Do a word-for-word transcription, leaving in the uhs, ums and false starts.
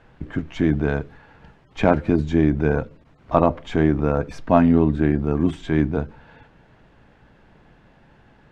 Kürtçeyi de, Çerkezceyi de, Arapçayı da, İspanyolcayı da, Rusçayı da